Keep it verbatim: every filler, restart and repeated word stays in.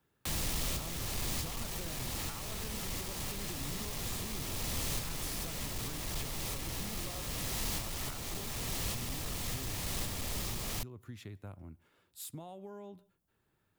Appreciate that one. Small World,